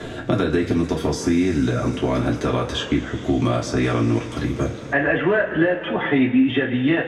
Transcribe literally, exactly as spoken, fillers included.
ماذا لديك من تفاصيل أنطوان؟ هل ترى تشكيل حكومة سيرى النور قريبا؟ الأجواء لا توحي بإيجابيات